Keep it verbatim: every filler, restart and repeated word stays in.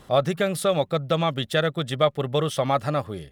ଅଧିକାଂଶ ମକଦ୍ଦମା ବିଚାରକୁ ଯିବା ପୂର୍ବରୁ ସମାଧାନ ହୁଏ ।